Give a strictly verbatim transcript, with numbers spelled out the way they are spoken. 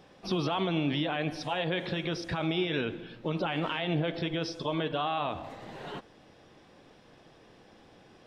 Zusammen wie ein zweihöckriges Kamel und ein einhöckriges Dromedar.